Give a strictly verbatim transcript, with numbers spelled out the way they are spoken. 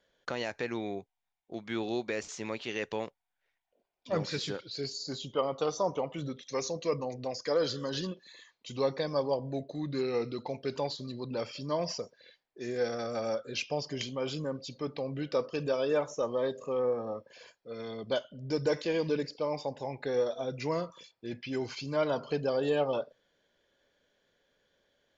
Quand il appelle au, au bureau, ben, c'est moi qui réponds. Ouais, mais Donc, c'est c'est ça. sup- c'est- c'est super intéressant. Puis en plus, de toute façon, toi, dans, dans ce cas-là, j'imagine, tu dois quand même avoir beaucoup de, de compétences au niveau de la finance. Et, euh, et je pense que j'imagine un petit peu ton but après, derrière, ça va être euh, euh, bah, de- d'acquérir de l'expérience en tant qu'adjoint. Et puis au final, après, derrière,